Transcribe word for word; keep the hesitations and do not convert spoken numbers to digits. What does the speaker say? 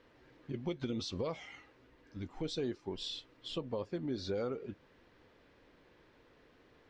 Yewwi-d lmesbeḥ deg ufus ayeffus, ṣubbeɣ timizar n